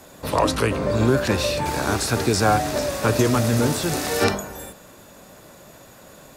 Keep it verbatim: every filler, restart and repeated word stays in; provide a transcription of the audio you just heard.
Faustkrieg. Unmöglich. Der Arzt hat gesagt... Hat jemand eine Münze?